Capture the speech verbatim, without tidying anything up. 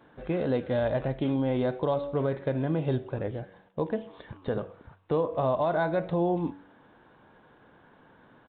के like attacking में या क्रॉस प्रोवाइड करने में हेल्प करेगा। ओके चलो, तो और अगर तो